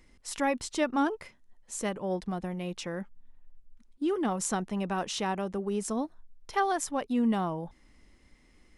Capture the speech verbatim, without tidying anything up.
"Striped Chipmunk," said Old Mother Nature, "you know something about Shadow the Weasel. Tell us what you know."